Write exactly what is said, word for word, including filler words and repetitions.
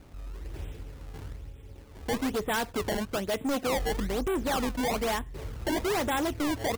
इसी के साथ किसान संगठनों को एक नोटिस जारी किया गया। तहसील अदालत ने